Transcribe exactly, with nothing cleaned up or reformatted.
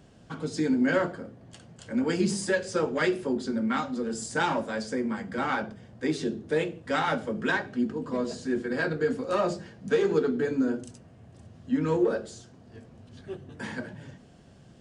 democracy in America. And the way he sets up white folks in the mountains of the South, I say, my God, they should thank God for black people, because if it hadn't been for us, they would have been the you-know-whats. Yeah.